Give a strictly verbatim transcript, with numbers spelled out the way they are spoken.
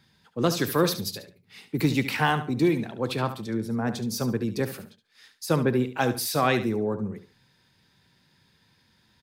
Well, that's your first mistake, because you can't be doing that. What you have to do is imagine somebody different, somebody outside the ordinary.